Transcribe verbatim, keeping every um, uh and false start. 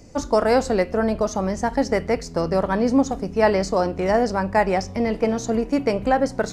Los correos electrónicos o mensajes de texto de organismos oficiales o entidades bancarias en el que nos soliciten claves personales